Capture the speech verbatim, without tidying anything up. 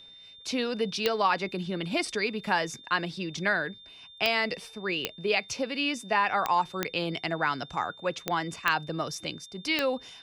Two, the geologic and human history, because I'm a huge nerd. And three, the activities that are offered in and around the park, which ones have the most things to do,